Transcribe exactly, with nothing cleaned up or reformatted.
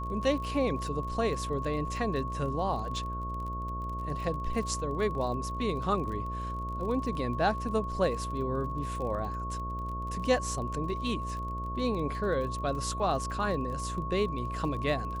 When they came to the place where they intended to lodge, and had pitched their wigwams, being hungry, I went again back to the place we were before at, to get something to eat, being encouraged by the squaw's kindness, who bade me come again.